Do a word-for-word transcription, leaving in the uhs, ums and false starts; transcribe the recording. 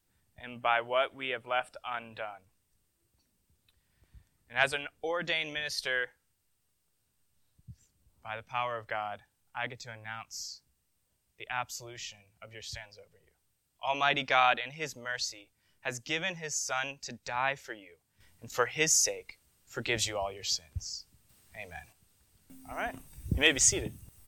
and by what we have left undone. And as an ordained minister, by the power of God, I get to announce the absolution of your sins over you. Almighty God, in his mercy, has given his Son to die for you, and for his sake forgives you all your sins. Amen. All right, you may be seated.